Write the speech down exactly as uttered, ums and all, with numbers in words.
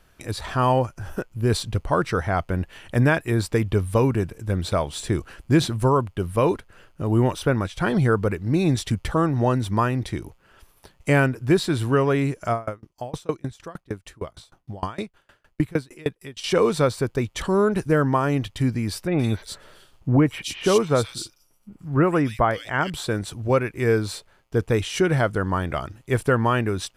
is how this departure happened, and that is they devoted themselves to. This verb devote, uh, we won't spend much time here, but it means to turn one's mind to. And this is really uh, also instructive to us. Why? Because it, it shows us that they turned their mind to these things, which shows us really by absence what it is that they should have their mind on. If their mind was